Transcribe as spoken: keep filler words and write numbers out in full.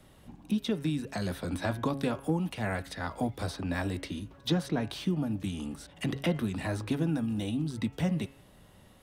Each of these elephants have got their own character or personality, just like human beings, and Edwin has given them names depending